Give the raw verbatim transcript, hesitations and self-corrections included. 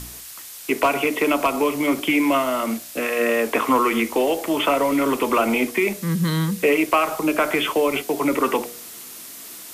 Υπάρχει έτσι ένα παγκόσμιο κύμα ε, τεχνολογικό που σαρώνει όλο τον πλανήτη. Mm-hmm. Ε, υπάρχουν κάποιες χώρες που έχουν πρωτοπορία